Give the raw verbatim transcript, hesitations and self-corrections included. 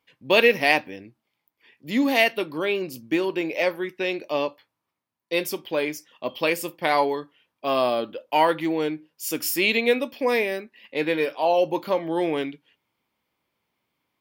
But it happened. You had the Greens building everything up into place, a place of power, uh, arguing, succeeding in the plan, and then it all become ruined